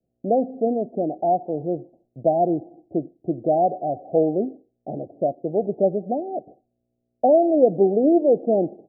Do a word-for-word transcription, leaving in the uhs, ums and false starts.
No sinner can offer his body to, to God as holy and acceptable because it's not. Only a believer can